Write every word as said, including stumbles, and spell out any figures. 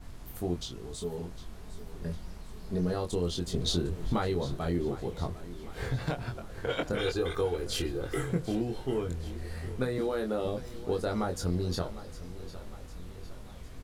复职，我说，哎、欸，你们要做的事情是卖一碗白玉萝卜汤，真的是有够委屈的。不会，那因为呢，我在卖成品小